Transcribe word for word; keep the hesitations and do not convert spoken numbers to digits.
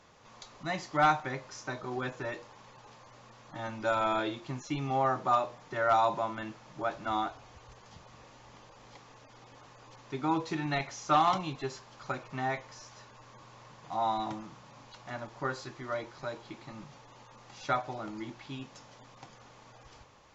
nice graphics that go with it, and uh, you can see more about their album and whatnot. To go to the next song, you just click next, um, and of course if you right click you can shuffle and repeat.